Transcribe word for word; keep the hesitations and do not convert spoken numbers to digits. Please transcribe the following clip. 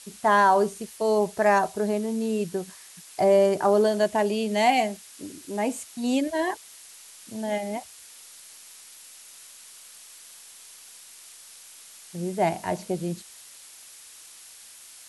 e tal, e se for para o Reino Unido, é, a Holanda tá ali, né, na esquina, né? Pois é, acho que a gente